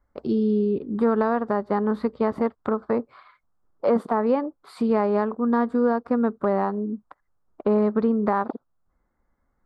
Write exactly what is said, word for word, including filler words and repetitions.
y yo la verdad ya no sé qué hacer, profe. Está bien, si hay alguna ayuda que me puedan eh, brindar,